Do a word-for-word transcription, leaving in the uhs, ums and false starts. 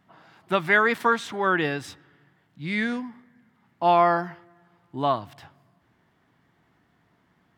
The very first word is, you are loved.